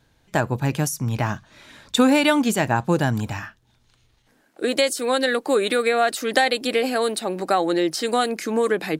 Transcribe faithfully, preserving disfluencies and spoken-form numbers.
다고 밝혔습니다. 조혜령 기자가 보도합니다. 의대 증원을 놓고 의료계와 줄다리기를 해온 정부가 오늘 증원 규모를 발표